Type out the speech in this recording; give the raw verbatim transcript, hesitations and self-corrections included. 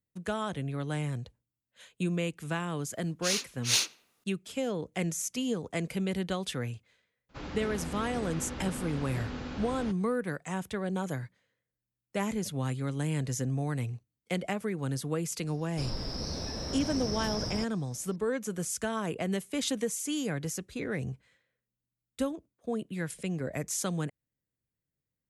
God in your land. You make vows and break them. You kill and steal and commit adultery. There is violence everywhere, one murder after another. That is why your land is in mourning, and everyone is wasting away. Even the wild animals, the birds of the sky, and the fish of the sea are disappearing. Don't point your finger at someone